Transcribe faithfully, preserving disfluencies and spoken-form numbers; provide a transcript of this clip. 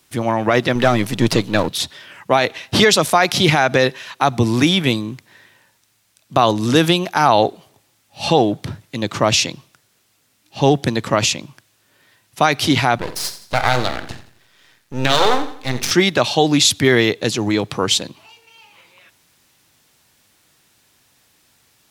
if you want to write them down, if you do take notes, right? Here's a five key habit of believing about living out hope in the crushing. Hope in the crushing. Five key habits that I learned. Know and treat the Holy Spirit as a real person.